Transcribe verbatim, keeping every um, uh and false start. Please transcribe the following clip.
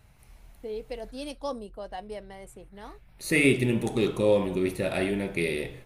Sí, pero tiene cómico también, me decís, ¿no? Sí, tiene un poco de cómico, ¿viste? Hay una que